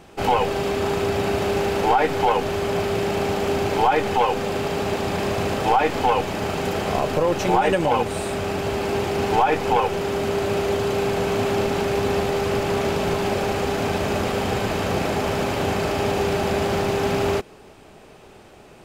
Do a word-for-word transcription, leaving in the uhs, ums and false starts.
Flow. Glide flow. Glide flow. Glide flow. Approaching minimums. Glide flow.